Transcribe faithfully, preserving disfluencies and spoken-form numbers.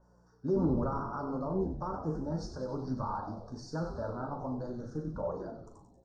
Le mura hanno da ogni parte finestre ogivali che si alternano con delle feritoie.